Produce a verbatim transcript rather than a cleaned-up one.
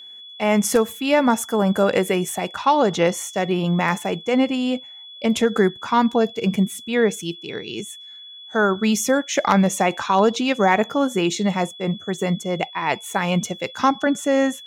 And Sofia Moskalenko is a psychologist studying mass identity, intergroup conflict, and conspiracy theories. Her research on the psychology of radicalization has been presented at scientific conferences,